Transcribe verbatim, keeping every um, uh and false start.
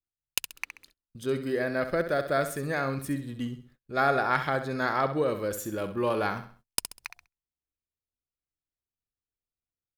Dzogoe ene ƒe tata si nye aŋutiɖiɖi la le axadzi na abo eve si le blɔ la.